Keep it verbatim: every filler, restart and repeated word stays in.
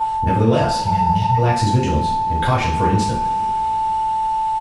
Nevertheless, he relaxes vigilance and caution for an instant.